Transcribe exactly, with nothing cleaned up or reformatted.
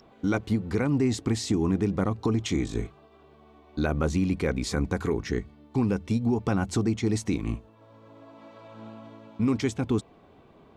la più grande espressione del barocco leccese, la Basilica di Santa Croce con l'attiguo Palazzo dei Celestini. Non c'è stato